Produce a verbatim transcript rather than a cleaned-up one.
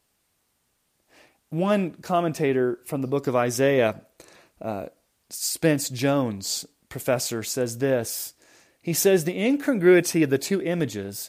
One commentator from the book of Isaiah, uh, Spence Jones, professor, says this. He says, the incongruity of the two images